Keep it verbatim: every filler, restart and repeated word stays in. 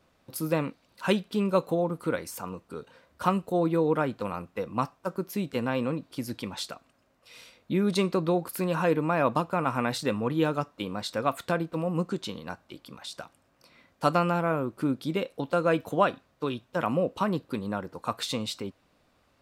突然背筋が凍るくらい寒く、観光用ライトなんて全くついてないのに気づきました。友人と洞窟に入る前はバカな話で盛り上がっていましたが、ふたりとも無口になっていきました。ただならぬ空気でお互い怖いと言ったらもうパニックになると確信してい